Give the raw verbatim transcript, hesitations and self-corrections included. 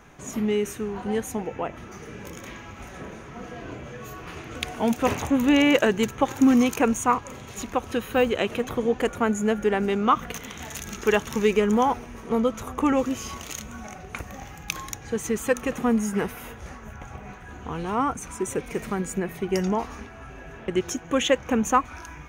Si mes souvenirs sont bons, ouais. On peut retrouver euh, des porte-monnaies comme ça, petits portefeuilles à quatre euros quatre-vingt-dix-neuf de la même marque. On peut les retrouver également dans d'autres coloris. Ça c'est sept euros quatre-vingt-dix-neuf. Voilà, ça c'est sept euros quatre-vingt-dix-neuf également. Il y a des petites pochettes comme ça.